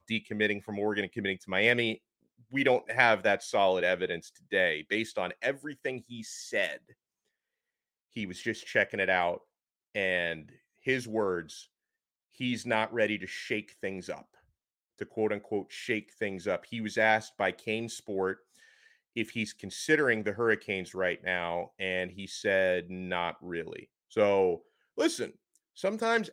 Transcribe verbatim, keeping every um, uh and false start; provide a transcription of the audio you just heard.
decommitting from Oregon and committing to Miami. We don't have that solid evidence today. Based on everything he said, he was just checking it out. And his words, he's not ready to shake things up, to quote unquote, shake things up. He was asked by Kane Sport if he's considering the Hurricanes right now, and he said, not really. So listen, sometimes